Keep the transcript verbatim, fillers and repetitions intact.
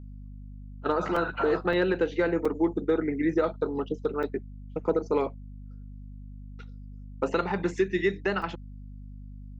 انا اصلا بقيت ميال لتشجيع ليفربول في الدوري الانجليزي اكتر من مانشستر يونايتد عشان خاطر صلاح. بس انا بحب السيتي جدا عشان